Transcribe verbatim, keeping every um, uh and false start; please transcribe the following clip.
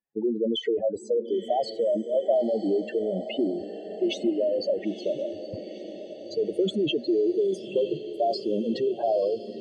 The Windows demonstrate how to set up the fast-cam F I ninety-eight twenty-one P H D wireless I P camera. So the first thing you should do is plug the fast cam into the power